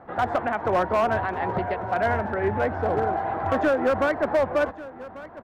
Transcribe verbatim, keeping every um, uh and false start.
That's something I have to work on and, and keep getting better and improve, like, so. But you're, you're back to full fit. You're back to